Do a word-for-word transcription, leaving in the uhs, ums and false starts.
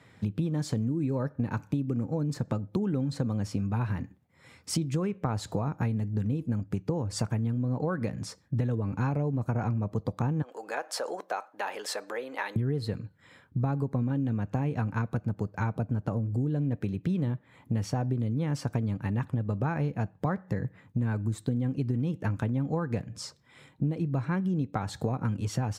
Pilipina sa New York na aktibo noon sa pagtulong sa mga simbahan. Si Joy Pascua ay nag-donate ng pito sa kanyang mga organs, dalawang araw makaraang maputukan ng ugat sa utak dahil sa brain aneurysm. Bago pa man namatay ang apat-na-put apat na taong gulang na Pilipina, nasabi na niya sa kanyang anak na babae at partner na gusto niyang i-donate ang kanyang organs. Naibahagi ni Pascua ang isa sa